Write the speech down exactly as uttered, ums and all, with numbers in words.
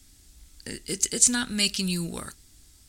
It's it's not making you work.